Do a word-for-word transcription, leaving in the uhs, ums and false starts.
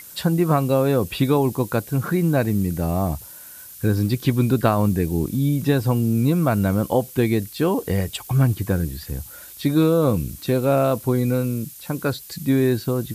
천디 반가워요. 비가 올 것 같은 흐린 날입니다. 그래서 이제 기분도 다운되고 이재성님 만나면 업 되겠죠? 예, 조금만 기다려주세요. 지금 제가 보이는 창가 스튜디오에서 지금